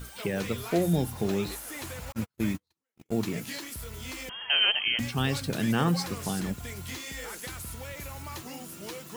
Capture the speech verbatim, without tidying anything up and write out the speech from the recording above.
here, the formal cause includes the audience. He tries to announce the final